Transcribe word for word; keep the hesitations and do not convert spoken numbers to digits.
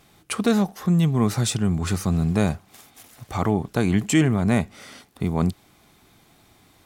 초대석 손님으로 사실은 모셨었는데 바로 딱 일주일 만에 원